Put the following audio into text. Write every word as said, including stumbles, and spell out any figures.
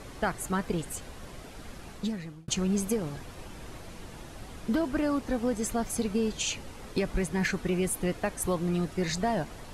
Так, смотрите. Я же ему ничего не сделала. Доброе утро, Владислав Сергеевич. Я произношу приветствие так, словно не утверждаю,